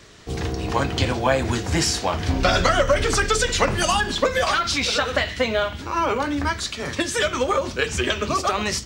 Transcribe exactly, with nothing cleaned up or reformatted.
He won't get away with this one. Bad barrier break in Sector six. Run for your lives. Run for your lives. Can't you shut that thing up? No, only Max can. It's the end of the world. It's the end of the world. He's done this